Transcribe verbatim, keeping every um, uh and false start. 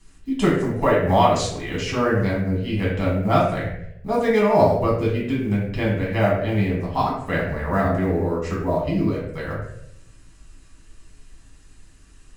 He took them quite modestly, assuring them that he had done nothing, nothing at all, but that he didn't intend to have any of the Hawk family around the old orchard while he lived there.